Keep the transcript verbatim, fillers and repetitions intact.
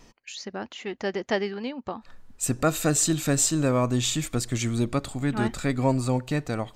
Je sais pas, tu as des, t'as des données ou pas? C'est pas facile facile d'avoir des chiffres parce que je vous ai pas trouvé de Ouais. très grandes enquêtes alors